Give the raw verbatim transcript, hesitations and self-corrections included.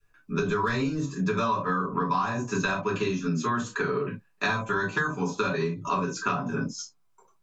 The deranged developer revised his application source code after a careful study of its contents.